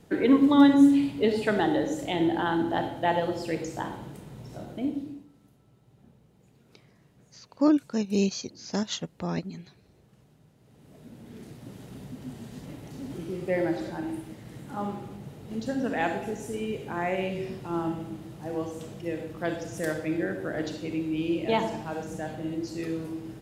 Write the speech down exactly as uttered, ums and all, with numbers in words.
Influence is tremendous, and um, that, that illustrates that. So, thank you. Сколько весит Саша Панин? Thank you very much, Connie. Um, in terms of advocacy, I um, I will give credit to Sarah Finger for educating me as yeah. to how to step into